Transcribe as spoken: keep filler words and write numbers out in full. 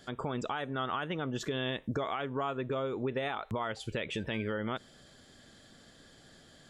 My coins, I have none. I think I'm just gonna go. I'd rather go without virus protection. Thank you very much.